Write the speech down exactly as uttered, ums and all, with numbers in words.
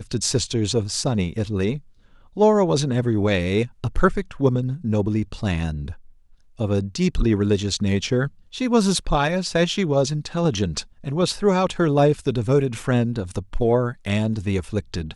gifted sisters of sunny Italy, Laura was in every way a perfect woman nobly planned. Of a deeply religious nature, she was as pious as she was intelligent, and was throughout her life the devoted friend of the poor and the afflicted.